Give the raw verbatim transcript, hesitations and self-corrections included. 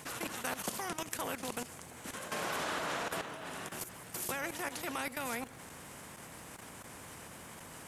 Speak to that horrible colored woman. Where exactly am I going?